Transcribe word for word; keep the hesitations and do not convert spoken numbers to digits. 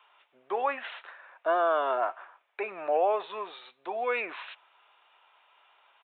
dois uh, teimosos, dois